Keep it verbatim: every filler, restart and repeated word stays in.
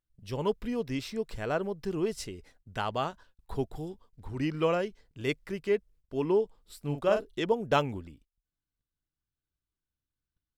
জনপ্রিয় দেশীয় খেলার মধ্যে রয়েছে দাবা, খো খো, ঘুড়ির লড়াই, লেগ ক্রিকেট, পোলো, স্নুকার এবং ডাংগুলি।